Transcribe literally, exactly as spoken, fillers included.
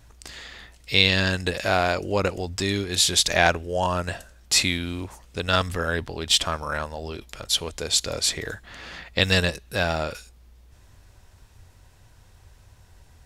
And uh, what it will do is just add one to the num variable each time around the loop. That's what this does here. And then it uh,